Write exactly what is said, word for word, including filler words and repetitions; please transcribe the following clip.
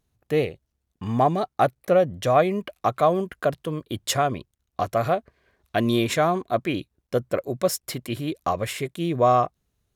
ते मम अत्र जायिण्ट् अकौण्ट् कर्तुम् इच्छामि अतः अन्येषाम् अपि तत्र उपस्थितिः आवश्यकी वा ?